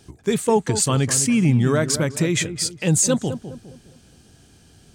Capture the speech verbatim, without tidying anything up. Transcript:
They focus on exceeding your expectations and simple.